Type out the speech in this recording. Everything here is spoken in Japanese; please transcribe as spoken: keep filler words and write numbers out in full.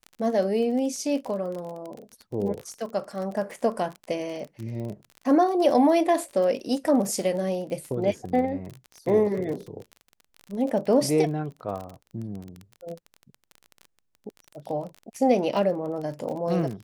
まだ初々しい頃の気持そちとか感覚とかって、う。ね。たまに思い出すといいかもしれないですそうでね。すね。そうそううん。そなんかどうう。しで、てなんか、うん。もこう常にあるものだと思ういがちん。